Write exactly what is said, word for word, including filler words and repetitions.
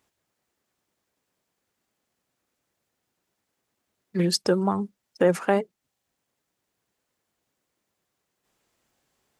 Justement, c'est vrai.